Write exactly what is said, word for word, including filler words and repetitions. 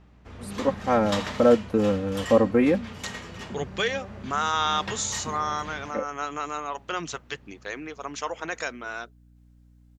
عايز تروح آه، بلد آه، غربية. اوروبيه، ما بص انا انا انا, أنا, أنا, أنا ربنا مثبتني فاهمني، فانا مش هروح هناك. ما